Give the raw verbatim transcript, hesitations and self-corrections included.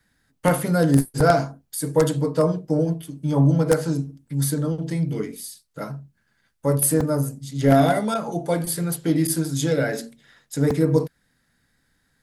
Para finalizar, você pode botar um ponto em alguma dessas que você não tem dois, tá? Pode ser nas de arma ou pode ser nas perícias gerais. Você vai querer botar